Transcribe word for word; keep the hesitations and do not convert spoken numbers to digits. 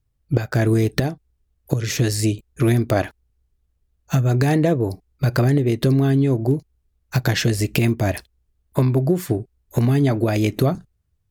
bakarweta orushozi rw'empara. Abaganda bo bakaba nibeeta omwanya ogu akashozi k'empara. Omu bugufu omwanya gwayetwa